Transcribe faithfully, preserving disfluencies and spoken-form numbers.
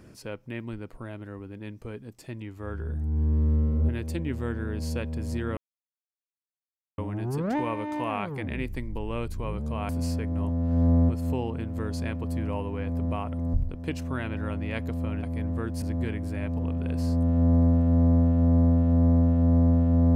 concept, namely the parameter with an input attenuverter. An attenuverter is set to zero when it's at twelve o'clock, and anything below twelve o'clock is a signal with full inverse amplitude all the way at the bottom. The pitch parameter on the Echophone inverts is a good example of this.